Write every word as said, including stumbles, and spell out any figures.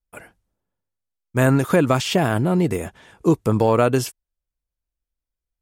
Men själva kärnan i det uppenbarades